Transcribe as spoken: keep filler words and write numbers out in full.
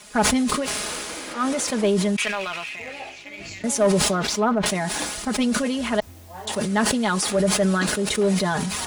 Prep him quick. Longest of agents in a love affair. Miss Oglethorpe's love affair, prepping Quiddy had a what nothing else would have been likely to have done.